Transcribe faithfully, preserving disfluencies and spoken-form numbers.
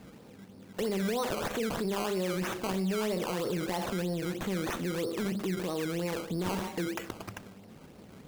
In a more extreme scenario, we spend more than our investment in returns. We will eat into our net, not speak.